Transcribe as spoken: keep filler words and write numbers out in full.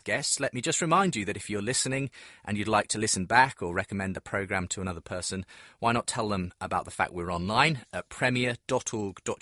guests, let me just remind you that if you're listening and you'd like to listen back or recommend the programme to another person, why not tell them about the fact we're online at premier dot org dot